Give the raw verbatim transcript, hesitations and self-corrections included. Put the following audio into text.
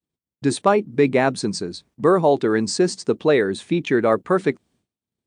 Despite big absences, Berhalter insists the players featured are perfect.